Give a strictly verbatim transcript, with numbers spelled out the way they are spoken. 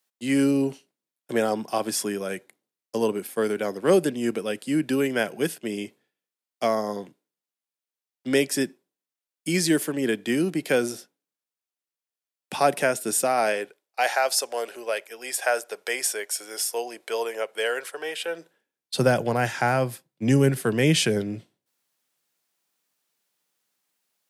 you, I mean, I'm obviously like a little bit further down the road than you, but like you doing that with me, um, makes it easier for me to do because podcast aside, I have someone who like at least has the basics and is slowly building up their information so that when I have new information,